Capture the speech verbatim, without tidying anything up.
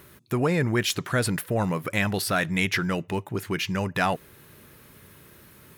The way in which the present form of Ambleside Nature Notebook, with which no doubt